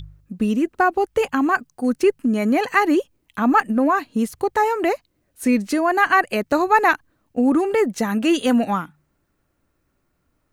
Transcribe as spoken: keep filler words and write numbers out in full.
ᱵᱤᱨᱤᱫ ᱵᱟᱵᱚᱫᱛᱮ ᱟᱢᱟᱜ ᱠᱩᱪᱤᱛ ᱧᱮᱧᱮᱞ ᱟᱹᱨᱤ ᱟᱢᱟᱜ ᱱᱚᱶᱟ ᱦᱤᱸᱥ ᱠᱚ ᱛᱟᱭᱚᱢ ᱨᱮ ᱥᱤᱨᱡᱟᱹᱣᱟᱱᱟᱜ ᱟᱨ ᱮᱛᱚᱦᱚᱵ ᱟᱱᱟᱜ ᱩᱨᱩᱢ ᱨᱮ ᱡᱟᱸᱜᱮᱭ ᱮᱢᱚᱜᱼᱟ ᱾